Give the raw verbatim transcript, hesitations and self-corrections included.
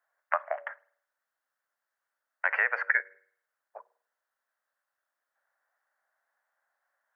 par contre. Ok, parce que